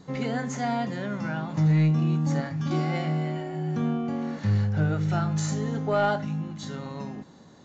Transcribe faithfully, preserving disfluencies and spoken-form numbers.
片才能让回忆展颜，何妨痴话凭舟。